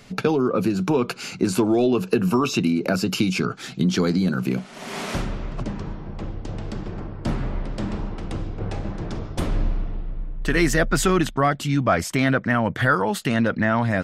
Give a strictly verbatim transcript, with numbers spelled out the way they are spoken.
pillar of his book is the role of adversity as a teacher. Enjoy the interview. Today's episode is brought to you by Stand Up Now Apparel. Stand Up Now has